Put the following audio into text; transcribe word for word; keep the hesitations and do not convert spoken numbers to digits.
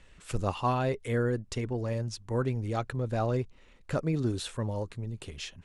For the high, arid tablelands bordering the Yakima Valley cut me loose from all communication.